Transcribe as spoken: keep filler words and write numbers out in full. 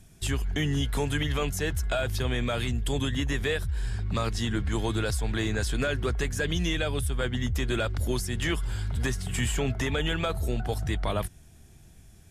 Unique en deux mille vingt-sept, a affirmé Marine Tondelier des Verts. Mardi, le bureau de l'Assemblée nationale doit examiner la recevabilité de la procédure de destitution d'Emmanuel Macron portée par la